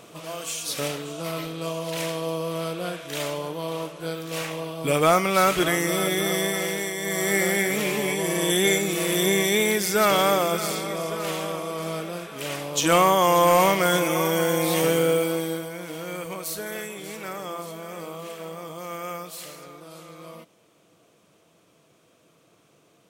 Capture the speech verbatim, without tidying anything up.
صلى الله عليك يا عبد الله لبم لبریز از جام حسین است